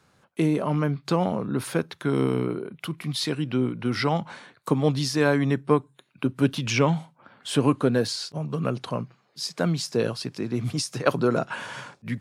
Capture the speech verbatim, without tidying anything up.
Et en même temps, le fait que toute une série de, de gens, comme on disait à une époque, de petites gens, se reconnaissent en Donald Trump. C'est un mystère, c'était les mystères de la, du